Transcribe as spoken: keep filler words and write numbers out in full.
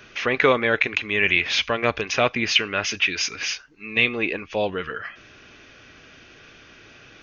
Franco-American community sprung up in southeastern Massachusetts, namely in Fall River.